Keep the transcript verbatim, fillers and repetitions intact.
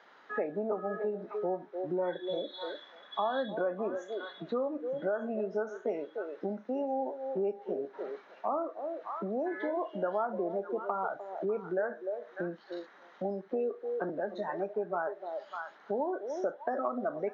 सभी लोगों के वो ब्लड थे और ड्रगिस्ट जो ड्रग यूजर्स थे उनके वो ये थे और ये जो दवा देने के बाद ये ब्लड उनके अंदर जाने के बाद वो सत्तर और नब्बे